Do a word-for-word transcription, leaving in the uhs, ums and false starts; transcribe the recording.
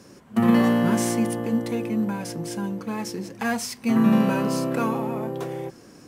My seat's been taken by some sunglasses asking about a scar.